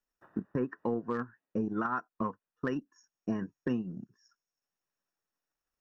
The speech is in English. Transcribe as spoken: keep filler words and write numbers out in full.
to take over a lot of plates and things.